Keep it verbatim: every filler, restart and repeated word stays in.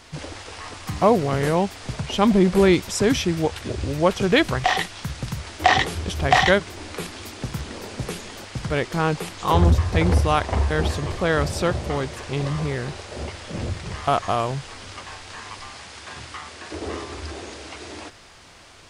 Oh well, some people eat sushi. What, what's the difference? This tastes good. But it kind of almost tastes like there's some Plerocercoids in here. Uh-oh.